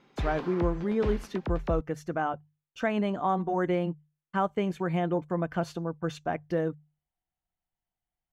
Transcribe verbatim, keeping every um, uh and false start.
right? We were really super focused about training, onboarding, how things were handled from a customer perspective.